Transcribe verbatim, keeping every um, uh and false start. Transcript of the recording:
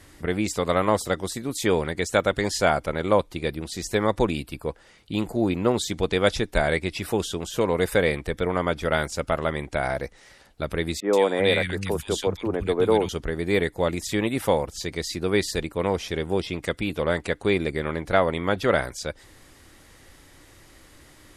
previsto dalla nostra Costituzione, che è stata pensata nell'ottica di un sistema politico in cui non si poteva accettare che ci fosse un solo referente per una maggioranza parlamentare. La previsione era che fosse opportuno e doveroso prevedere coalizioni di forze, che si dovesse riconoscere voci in capitolo anche a quelle che non entravano in maggioranza,